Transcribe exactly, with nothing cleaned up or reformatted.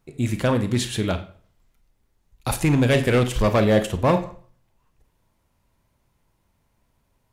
ειδικά με την πίεση ψηλά. Αυτή είναι η μεγαλύτερη ερώτηση που θα βάλει η ΑΕΚ στον ΠΑΟΚ.